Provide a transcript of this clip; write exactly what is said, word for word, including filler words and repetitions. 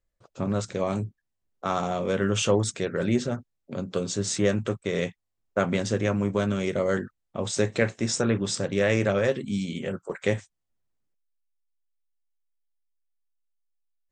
personas que van a ver los shows que realiza. Entonces siento que también sería muy bueno ir a verlo. ¿A usted qué artista le gustaría ir a ver y el por qué?